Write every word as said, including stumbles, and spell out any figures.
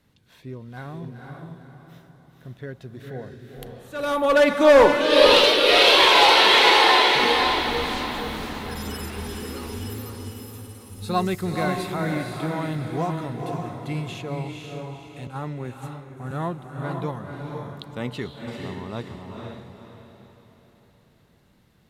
feel now compared to before. Assalamu alaikum. Assalamu alaikum, guys. How are you doing? Welcome to the Deen Show, and I'm with Arnaud Van Doorn. Thank you. Assalamu alaikum.